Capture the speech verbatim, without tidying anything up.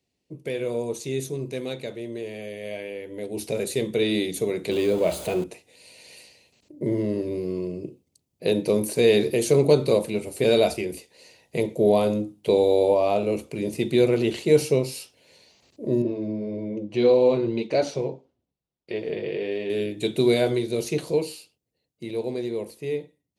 pero sí es un tema que a mí me, me gusta de siempre y sobre el que he leído bastante. Mm, entonces, eso en cuanto a filosofía de la ciencia. En cuanto a los principios religiosos, mm, yo en mi caso, eh, yo tuve a mis dos hijos y luego me divorcié.